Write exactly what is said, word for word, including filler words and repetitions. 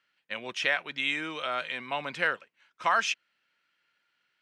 and we'll chat with you uh, in momentarily. Car